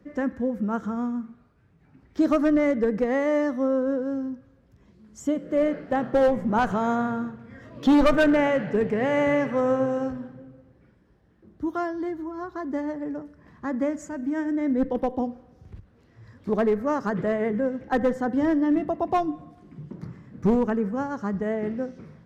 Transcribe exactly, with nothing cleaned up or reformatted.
un pauvre marin qui revenait de guerre. C'était un pauvre marin qui revenait de guerre pour aller voir Adèle, Adèle sa bien-aimée, pom pom pom. Pour aller voir Adèle, Adèle sa bien-aimée, pom pom pom. Pour aller voir Adèle,